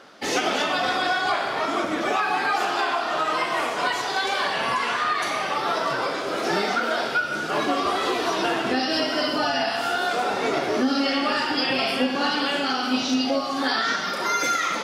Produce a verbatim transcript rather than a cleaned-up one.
Номер двадцать пять. Купальный Слав Вишняков-старший.